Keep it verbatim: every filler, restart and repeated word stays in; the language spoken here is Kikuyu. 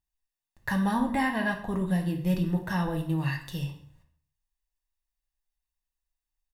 Kamau ndagaga kũruga gĩtheri mũkawa-inĩ wake.